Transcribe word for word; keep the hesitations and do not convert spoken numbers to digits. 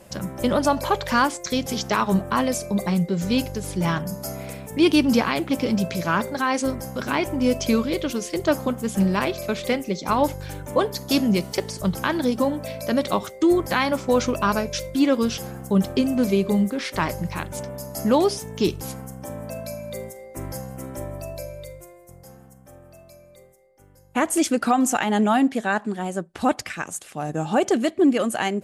In unserem Podcast dreht sich darum alles um ein bewegtes Lernen. Wir geben dir Einblicke in die Piratenreise, bereiten dir theoretisches Hintergrundwissen leicht verständlich auf und geben dir Tipps und Anregungen, damit auch du deine Vorschularbeit spielerisch und in Bewegung gestalten kannst. Los geht's! Herzlich willkommen zu einer neuen Piratenreise-Podcast-Folge. Heute widmen wir uns einem